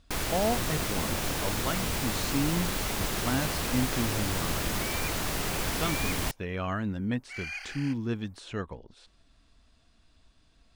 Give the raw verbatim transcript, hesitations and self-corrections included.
All at once a light was seen to flash into his eyes. Sunken as they are in the midst of two livid circles.